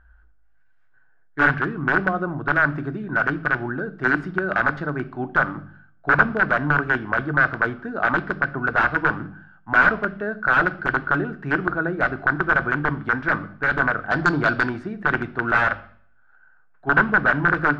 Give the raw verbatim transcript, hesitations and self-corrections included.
இன்று மே மாதம் முதலாம் தேதி நடைபெறவுள்ள தேசிய அமைச்சரவை கூட்டம் குடும்ப வன்முறையை மையமாக வைத்து அமைக்கப்பட்டுள்ளதாகவும் மாறுபட்ட காலக்கெடுக்களில் தீர்வுகளை அது கொண்டுவர வேண்டும் என்றும் பிரதமர் ஆந்தனி அல்பனீசி தெரிவித்துள்ளார். குடும்ப வன்முறைகள்